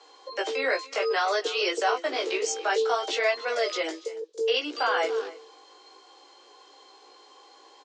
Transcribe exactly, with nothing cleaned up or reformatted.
The fear of technology is often induced by culture and religion. eighty-five.